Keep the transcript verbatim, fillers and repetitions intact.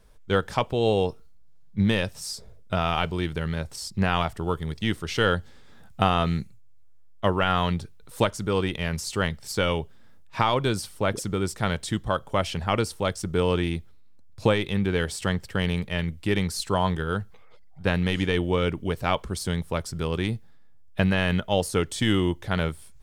there are a couple myths, uh, I believe they're myths now after working with you for sure, um, around flexibility and strength. So how does flexibility, this kind of two-part question, how does flexibility play into their strength training and getting stronger than maybe they would without pursuing flexibility? And then also too, kind of